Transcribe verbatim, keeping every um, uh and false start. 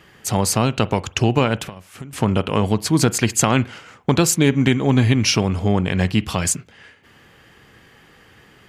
Das Haushalt ab Oktober etwa fünfhundert Euro zusätzlich zahlen und das neben den ohnehin schon hohen Energiepreisen.